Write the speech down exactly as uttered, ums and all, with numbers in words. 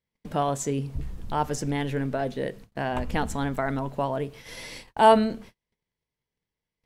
Policy, Office of Management and Budget, uh, Council on Environmental Quality. Um,